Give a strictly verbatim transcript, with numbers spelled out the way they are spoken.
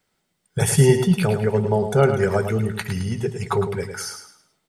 La cinétique environnementale des radionucléides est complexe.